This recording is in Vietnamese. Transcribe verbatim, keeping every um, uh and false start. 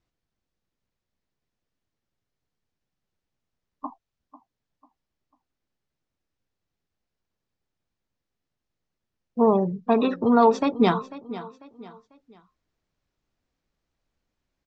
Ừ, edit cũng lâu phết nhở.